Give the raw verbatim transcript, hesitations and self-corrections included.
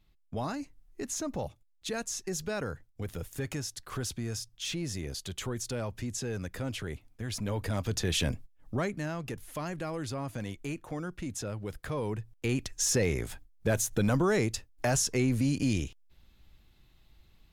Why? It's simple. Jets is better. With the thickest, crispiest, cheesiest Detroit-style pizza in the country, there's no competition. Right now, get five dollars off any eight-corner pizza with code eight save. That's the number eight, S A V E.